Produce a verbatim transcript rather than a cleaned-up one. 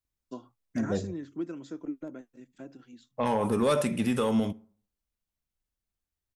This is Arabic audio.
صح، انا حاسس ان الكوميديا المصريه كلها بقت افيهات رخيصه. اه دلوقتي الجديد اه ممكن.